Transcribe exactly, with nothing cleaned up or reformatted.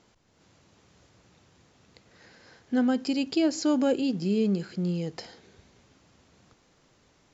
на материке особо и денег нет